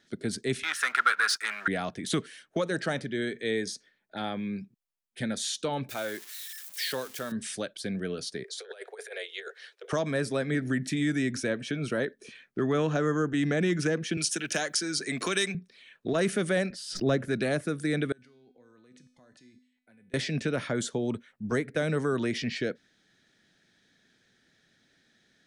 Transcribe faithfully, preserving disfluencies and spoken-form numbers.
Because if you think about this in reality, so what they're trying to do is um, kind of stomp out short-term flips in real estate. So like within a year. The problem is, let me read to you the exemptions, right? There will, however, be many exemptions to the taxes, including life events like the death of the individual or related party, in addition to the household, breakdown of a relationship,